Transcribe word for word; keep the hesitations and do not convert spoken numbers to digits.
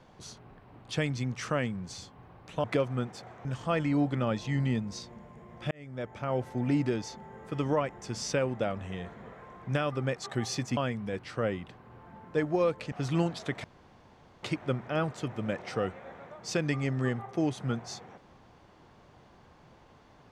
changing trains, government and highly organised unions, paying their powerful leaders for the right to sell down here. Now the Mexico City buying their trade. Their work has launched a kick them out of the metro, sending in reinforcements